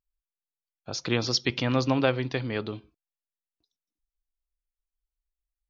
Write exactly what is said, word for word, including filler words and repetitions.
As crianças pequenas não devem ter medo.